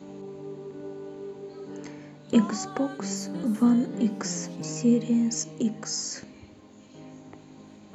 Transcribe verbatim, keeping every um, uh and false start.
Xbox One X, Series X.